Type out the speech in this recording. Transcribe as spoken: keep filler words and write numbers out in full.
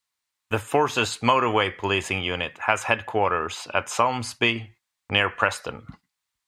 The force's motorway policing unit has headquarters at Salmsby, near Preston.